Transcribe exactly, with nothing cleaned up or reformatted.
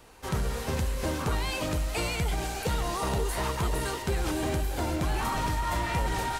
The way it goes, it's a beautiful world.